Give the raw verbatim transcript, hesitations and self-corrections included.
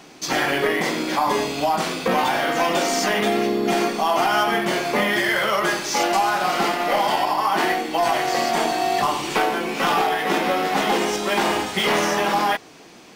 Become one cry for the sake of having you near in spite of the warning voice. Come to the night with a peace, with peace in my